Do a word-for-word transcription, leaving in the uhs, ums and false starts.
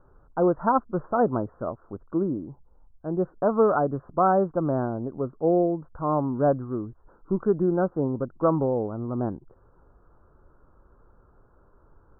I was half beside myself with glee, and if ever I despised a man, it was old Tom Redruth, who could do nothing but grumble and lament.